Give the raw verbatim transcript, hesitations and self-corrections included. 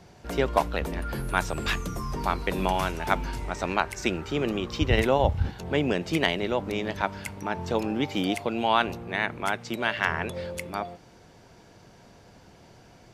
เที่ยวเกาะเกร็ดเนี่ยมาสัมผัสความเป็นมอญนะครับมาสัมผัสสิ่งที่มันมีที่ในโลกไม่เหมือนที่ไหนในโลกนี้นะครับมาชมวิถีคนมอญนะมาชิมอาหารมา